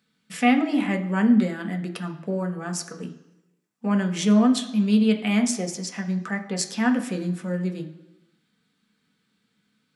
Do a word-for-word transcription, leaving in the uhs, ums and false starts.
The family had run down and become poor and rascally, one of Jean's immediate ancestors having practiced counterfeiting for a living.